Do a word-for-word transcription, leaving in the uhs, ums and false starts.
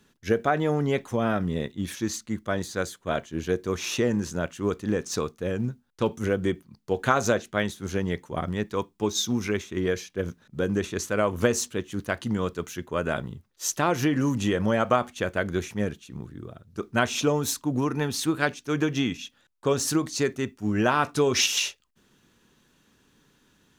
że panią nie kłamie i wszystkich państwa słuchaczy, że to sien znaczyło tyle co ten, to żeby pokazać państwu, że nie kłamie, to posłużę się jeszcze, będę się starał wesprzeć tu takimi oto przykładami. Starzy ludzie, moja babcia tak do śmierci mówiła, do, na Śląsku Górnym słychać to do dziś. Konstrukcje typu latość,